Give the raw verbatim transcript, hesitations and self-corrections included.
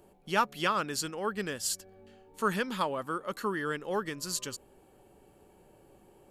Yap Yan is an organist. For him, however, a career in organs is just